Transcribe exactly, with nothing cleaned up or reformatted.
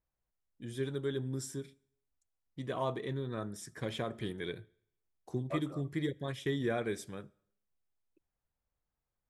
Üzerine böyle mısır. Bir de abi en önemlisi kaşar peyniri. Kumpiri Aga. kumpir yapan şey ya resmen.